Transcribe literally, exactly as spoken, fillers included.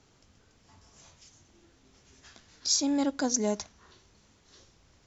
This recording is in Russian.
семеро козлят